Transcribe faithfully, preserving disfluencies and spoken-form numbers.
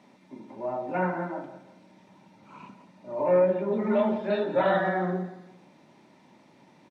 Voilà, redoublons ce vin.